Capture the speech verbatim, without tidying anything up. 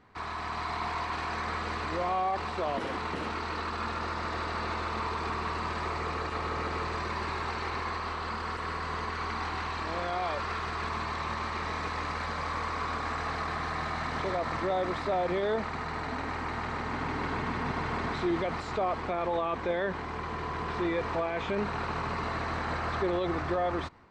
Rock solid. Check out the driver's side here. So you got the stop paddle out there. See it flashing. Let's get a look at the driver's side.